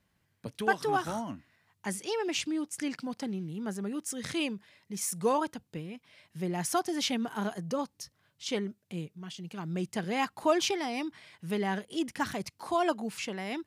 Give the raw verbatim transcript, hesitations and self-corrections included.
פתוח, פתוח. נכון. אז אם הם השמיעו צליל כמו תנינים, אז הם היו צריכים לסגור את הפה, ולעשות איזה שהם הרעדות של אה, מה שנקרא, מיתרי הקול שלהם, ולהרעיד ככה את כל הגוף שלהם,